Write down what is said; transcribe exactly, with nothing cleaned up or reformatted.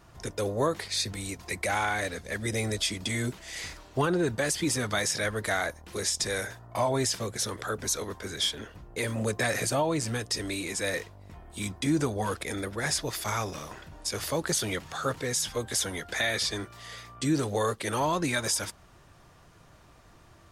that the work should be the guide of everything that you do. One of the best pieces of advice that I ever got was to always focus on purpose over position. And what that has always meant to me is that you do the work and the rest will follow. So focus on your purpose, focus on your passion, do the work, and all the other stuff